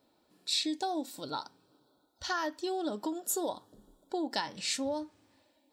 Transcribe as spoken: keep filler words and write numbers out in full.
吃豆腐了，怕丢了工作，不敢说。